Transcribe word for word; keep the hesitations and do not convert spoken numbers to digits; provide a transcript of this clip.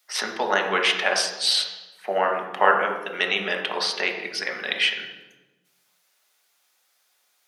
Simple language tests form part of the mini mental state examination.